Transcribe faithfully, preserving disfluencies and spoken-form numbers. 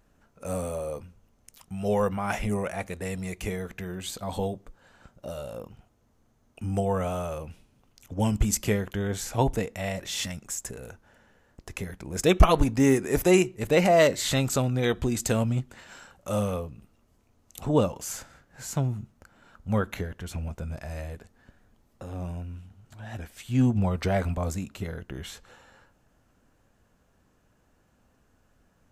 uh, more My Hero Academia characters, I hope. Uh, more uh, One Piece characters. I hope they add Shanks to the character list. They probably did. If they if they had Shanks on there, please tell me. Uh, who else? Some more characters I want them to add. Um, I had a few more Dragon Ball Z characters.